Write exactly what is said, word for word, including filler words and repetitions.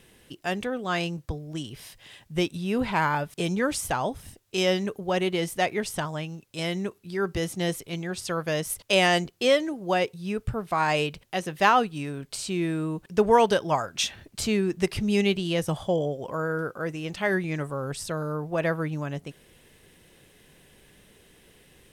The underlying belief that you have in yourself, in what it is that you're selling, in your business, in your service, and in what you provide as a value to the world at large, to the community as a whole, or, or the entire universe, or whatever you want to think.